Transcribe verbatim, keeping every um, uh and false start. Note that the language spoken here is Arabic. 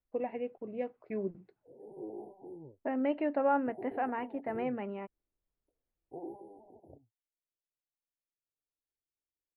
كل حاجة يكون ليها قيود. فهماكي، وطبعا متفقة معاكي تماما يعني.